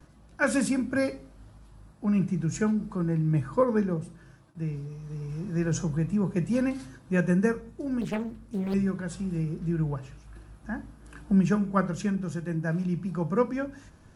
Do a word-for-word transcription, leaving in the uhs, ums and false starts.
hace siempre una institución con el mejor de los, de, de, de los objetivos que tiene, de atender un millón y medio casi de, de uruguayos. ¿eh? Un millón cuatrocientos setenta mil y pico propios